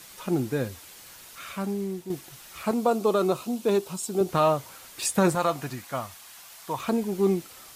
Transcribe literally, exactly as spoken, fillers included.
타는데 한국 한반도라는 한 배에 탔으면 다 비슷한 사람들일까? 또 한국은